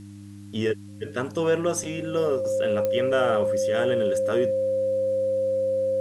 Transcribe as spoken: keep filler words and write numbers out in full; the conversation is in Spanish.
Y de, de tanto verlo así los, en la tienda oficial, en el estadio,